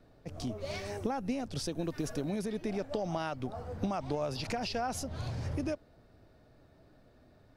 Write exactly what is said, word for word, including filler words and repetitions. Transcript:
Aqui. Lá dentro, segundo testemunhas, ele teria tomado uma dose de cachaça e depois